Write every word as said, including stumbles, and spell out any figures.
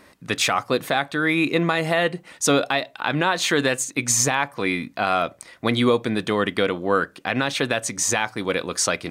the chocolate factory in my head. So I, I'm not sure that's exactly, uh, when you open the door to go to work, I'm not sure that's exactly what it looks like in